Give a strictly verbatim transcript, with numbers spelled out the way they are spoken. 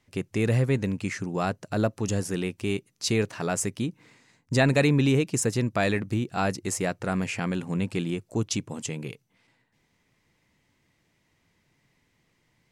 कि तेरहवें दिन की शुरुआत अलप्पुझा जिले के चेरथाला से की। जानकारी मिली है कि सचिन पायलट भी आज इस यात्रा में शामिल होने के लिए कोच्चि पहुंचेंगे।